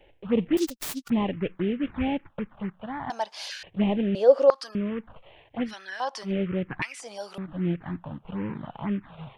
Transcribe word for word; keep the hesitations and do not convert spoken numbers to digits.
verbinden niet naar de eeuwigheid, et cetera. Maar we hebben een heel grote nood vanuit een heel grote angst, een heel grote nood aan controle. En